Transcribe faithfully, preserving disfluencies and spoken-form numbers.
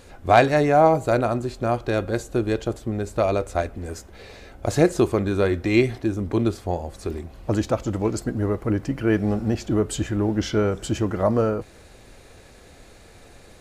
weil er ja seiner Ansicht nach der beste Wirtschaftsminister aller Zeiten ist. Was hältst du von dieser Idee, diesen Bundesfonds aufzulegen? Also ich dachte, du wolltest mit mir über Politik reden und nicht über psychologische Psychogramme.